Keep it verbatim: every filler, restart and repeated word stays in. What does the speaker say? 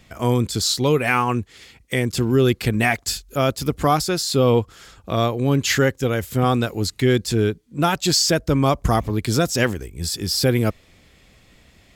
own to slow down and to really connect uh, to the process. So uh, one trick that I found that was good to not just set them up properly, because that's everything, is, is setting up